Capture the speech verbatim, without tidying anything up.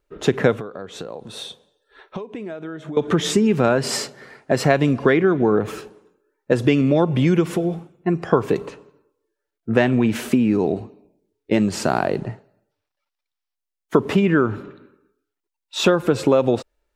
to cover ourselves, hoping others will perceive us as having greater worth, as being more beautiful and perfect than we feel inside. For Peter, surface level